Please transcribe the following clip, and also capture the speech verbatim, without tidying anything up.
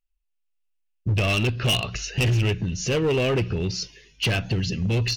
Donna Cox has written several articles, chapters in books,